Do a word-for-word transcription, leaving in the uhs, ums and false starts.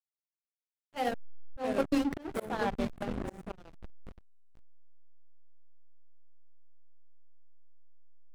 É, eu tô um pouquinho cansada.